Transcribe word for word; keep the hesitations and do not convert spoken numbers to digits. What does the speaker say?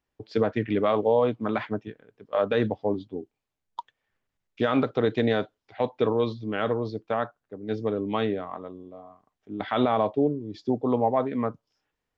وتسيبها تغلي بقى لغايه ما اللحمه تبقى دايبه خالص دوب. في عندك طريقتين، يا تحط الرز معيار الرز بتاعك بالنسبه للميه على في الحله على طول ويستوي كله مع بعض، يا اما